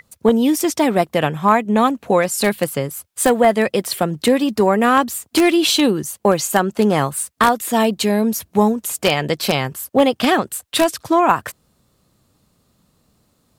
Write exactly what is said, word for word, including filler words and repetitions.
when use is directed on hard, non-porous surfaces. So whether it's from dirty doorknobs, dirty shoes, or something else, outside germs won't stand a chance. When it counts, trust Clorox.